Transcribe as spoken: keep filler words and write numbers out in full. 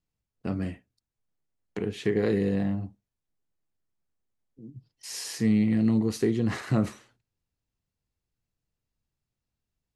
também. Pra chegar, é... Sim, eu não gostei de nada.